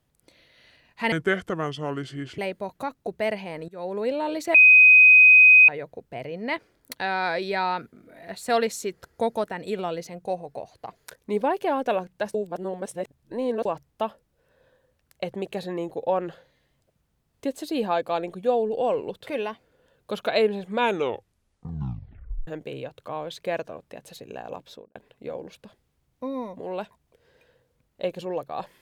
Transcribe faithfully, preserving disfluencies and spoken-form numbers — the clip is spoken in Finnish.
Hänen tehtävänsä oli siis leipoa kakku perheen jouluillalliseen, joku perinne. Öö, ja se olisi sitten koko tämän illallisen kohokohta. Niin vaikea ajatella tästä uuvannumasta niin vuotta, että mikä se niinku on, tiedätkö siihen aikaan niinku joulu ollut? Kyllä. Koska ei, mä en ole vanhempia, jotka olisi kertonut, tiedätkö, silleen lapsuuden joulusta mm. mulle. Eikä sullakaan.